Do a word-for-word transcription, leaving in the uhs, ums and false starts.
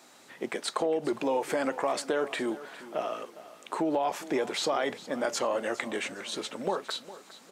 It gets cold, we blow a fan across there to uh, cool off the other side, and that's how an air conditioner system works.